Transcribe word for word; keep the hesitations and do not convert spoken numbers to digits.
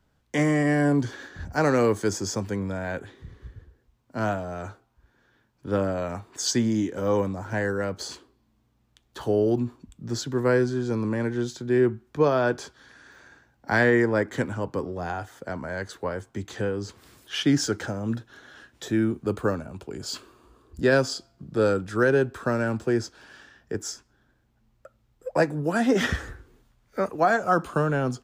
And I don't know if this is something that uh, the C E O and the higher-ups told the supervisors and the managers to do, but I like couldn't help but laugh at my ex-wife because she succumbed to the pronoun police. Yes, the dreaded pronoun police. It's like, why, why are pronouns